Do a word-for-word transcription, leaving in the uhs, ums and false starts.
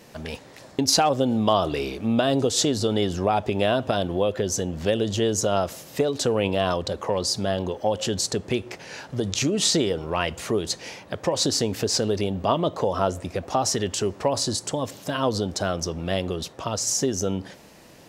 In southern Mali, mango season is wrapping up and workers in villages are filtering out across mango orchards to pick the juicy and ripe fruit. A processing facility in Bamako has the capacity to process twelve thousand tons of mangoes per season.